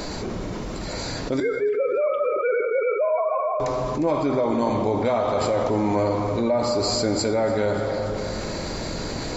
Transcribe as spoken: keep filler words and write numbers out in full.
Nu atât la un om bogat, așa cum lasă să se înțeleagă